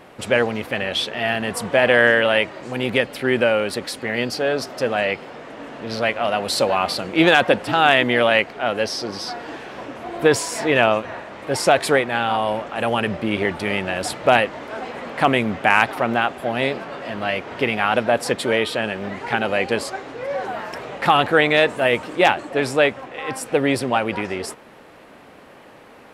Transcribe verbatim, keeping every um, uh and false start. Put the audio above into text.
It's better when you finish, and it's better like when you get through those experiences to like, it's just like, oh, that was so awesome. Even at the time, you're like, oh, this is, this, you know, this sucks right now. I don't want to be here doing this. But coming back from that point and like getting out of that situation and kind of like just conquering it, like, yeah, there's like, it's the reason why we do these.